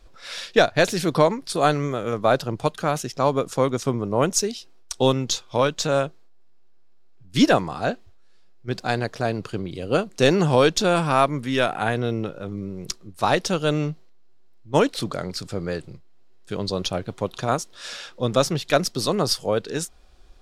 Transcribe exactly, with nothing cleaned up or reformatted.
Ja, herzlich willkommen zu einem äh, weiteren Podcast. Ich glaube Folge fünfundneunzig und heute wieder mal mit einer kleinen Premiere, denn heute haben wir einen ähm, weiteren Neuzugang zu vermelden für unseren Schalke-Podcast. Und was mich ganz besonders freut ist,